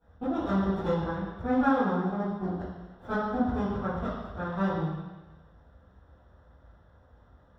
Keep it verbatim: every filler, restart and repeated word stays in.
In the antechamber, Playboy rose in a sleep, softly played quartets by Haydn.